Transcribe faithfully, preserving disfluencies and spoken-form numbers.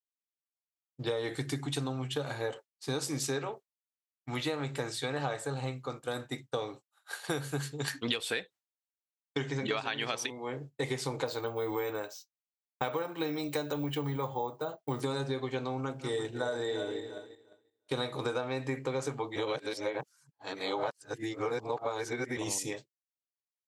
Ya, yo que estoy escuchando mucho, a ver, siendo sincero, muchas de mis canciones a veces las he encontrado en TikTok. Yo sé. Pero es que son Llevas años así. Es que son canciones muy buenas. Ah, por ejemplo, a mí me encanta mucho Milo J. Últimamente estoy escuchando una que es la de... que la encontré también en TikTok hace poquito. No, no, no, no, no, delicia.